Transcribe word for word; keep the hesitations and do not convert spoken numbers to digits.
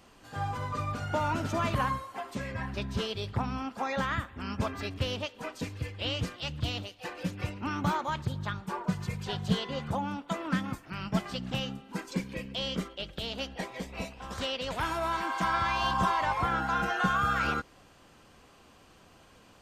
放出来了，这这里空开了，不吃给嘿，嘿嘿嘿嘿，宝宝起床，这这里空洞囊，不吃给，嘿嘿嘿嘿，这里汪汪。